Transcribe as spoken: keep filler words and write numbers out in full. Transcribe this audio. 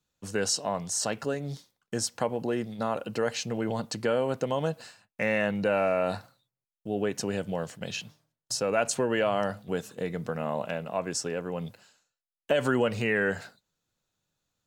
of this on cycling is probably not a direction we want to go at the moment. And uh, we'll wait till we have more information. So that's where we are with Egan Bernal. And obviously everyone, everyone here